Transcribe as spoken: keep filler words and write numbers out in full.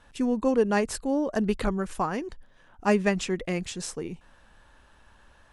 You will go to night school and become refined? I ventured anxiously.